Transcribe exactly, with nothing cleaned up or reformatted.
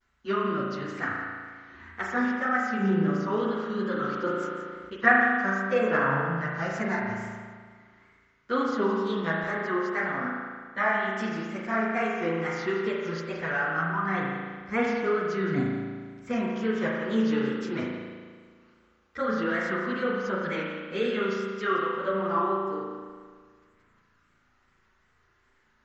よんのじゅうさん、旭川市民のソウルフードの一つ、イタリカステーラを生んだ会社なんです。同商品が誕生したのは、第一次世界大戦が終結してから間もない大正じゅうねん、せんきゅうひゃくにじゅういちねん。当時は食料不足で栄養失調の子供が多く、